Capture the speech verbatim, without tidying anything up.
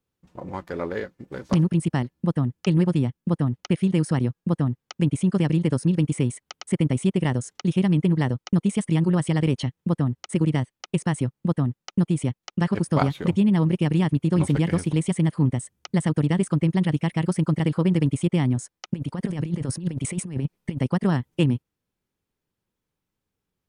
Vamos a que la lea completa. Menú principal. Botón. El nuevo día. Botón. Perfil de usuario. Botón. veinticinco de abril de dos mil veintiséis. setenta y siete grados. Ligeramente nublado. Noticias triángulo hacia la derecha. Botón. Seguridad. Espacio. Botón. Noticia. Bajo custodia. Espacio. Detienen a hombre que habría admitido no incendiar dos iglesias en adjuntas. Las autoridades contemplan radicar cargos en contra del joven de veintisiete años. veinticuatro de abril de dos mil veintiséis. nueve treinta y cuatro a eme